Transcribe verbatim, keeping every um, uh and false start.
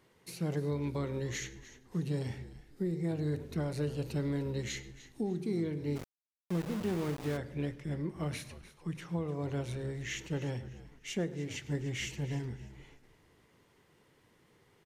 Esztergomban is, ugye, még előtte az egyetemen is úgy élni, hogy ne mondják nekem azt, hogy hol van az ő Istene, segíts meg Istenem.